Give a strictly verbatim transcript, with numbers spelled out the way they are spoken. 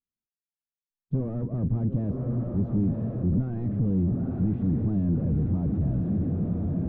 So our, our podcast this week was not actually initially planned as a podcast.